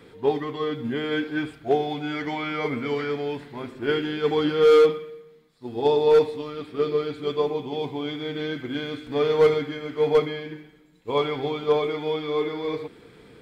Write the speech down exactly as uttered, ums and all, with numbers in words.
долготой дней исполни его и явлю ему спасение мое. Слава Отцу и Сыну и Святому Духу, и ныне и присно, и во веки веков. Аминь. Аллилуйя, аллилуйя, аллилуйя.